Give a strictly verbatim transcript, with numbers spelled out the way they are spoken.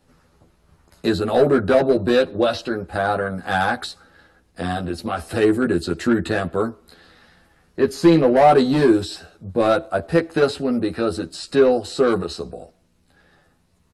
is an older double bit Western pattern axe, and it's my favorite. It's a True Temper. It's seen a lot of use, but I picked this one because it's still serviceable.